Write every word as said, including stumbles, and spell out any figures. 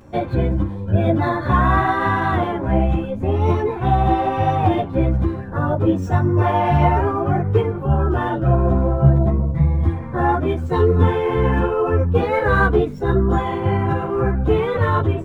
In the highways, in hedges, I'll be somewhere working for my Lord. I'll be somewhere working, I'll be somewhere.